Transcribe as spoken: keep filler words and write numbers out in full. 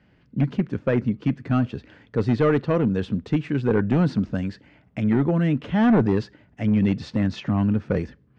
You keep the faith, you keep the conscience, because he's already told him there's some teachers that are doing some things, and you're going to encounter this, and you need to stand strong in the faith.